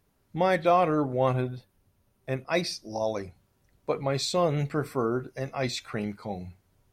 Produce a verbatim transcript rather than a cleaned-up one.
My daughter wanted an ice lolly, but my son preferred an ice cream cone.